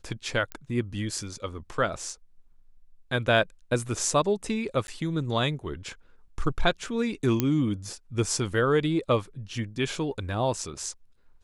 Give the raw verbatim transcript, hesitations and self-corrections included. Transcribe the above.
to check the abuses of the press, and that as the subtlety of human language perpetually eludes the severity of judicial analysis,